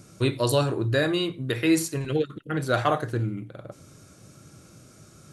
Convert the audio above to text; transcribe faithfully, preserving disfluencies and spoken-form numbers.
ويبقى ظاهر قدامي، بحيث ان هو يكون عامل زي حركه ال-